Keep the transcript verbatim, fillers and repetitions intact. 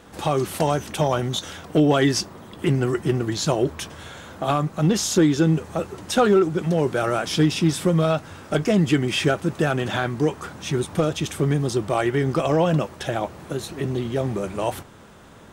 Poe five times, always in the in the result. Um, and this season, I'll tell you a little bit more about her actually. She's from, uh, again, Jimmy Shepherd down in Hambrook. She was purchased from him as a baby and got her eye knocked out as in the Youngbird Loft.